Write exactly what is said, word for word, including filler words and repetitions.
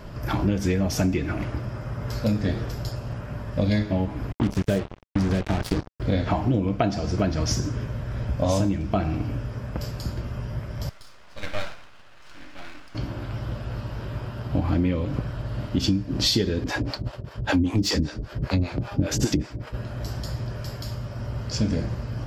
好，那直接到三点好了。三点 ，OK， 哦，一直在一直在搭线。对，好，那我们半小时半小时，哦，三点半。三点半，三点半。我还没有，已经卸的很很明显的。嗯，那四点。四点。